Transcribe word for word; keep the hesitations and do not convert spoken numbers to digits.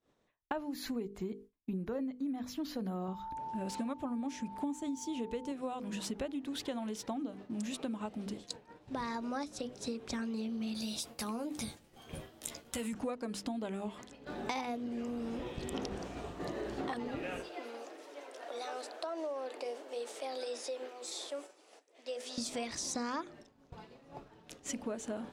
À vous souhaiter une bonne immersion sonore. Euh, parce que moi pour le moment je suis coincée ici, j'ai pas été voir, donc je sais pas du tout ce qu'il y a dans les stands, donc juste de me raconter. Bah moi c'est que j'ai bien aimé les stands. T'as vu quoi comme stand alors ? Euh... euh L'instant où on devait faire les émotions, des vice-versa. C'est quoi ça ?